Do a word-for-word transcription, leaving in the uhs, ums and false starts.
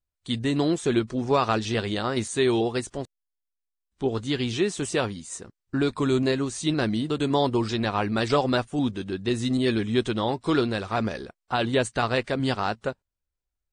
qui dénonce le pouvoir algérien et ses hauts responsables. Pour diriger ce service, le colonel Hossein Hamid demande au général-major Mahfoud de désigner le lieutenant-colonel Ramel, alias Tarek Amirat,